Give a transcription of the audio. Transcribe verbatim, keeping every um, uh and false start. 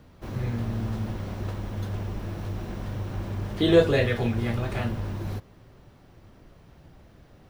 พี่เลือกเลยเดี๋ยวผมเลี้ยงแล้วกัน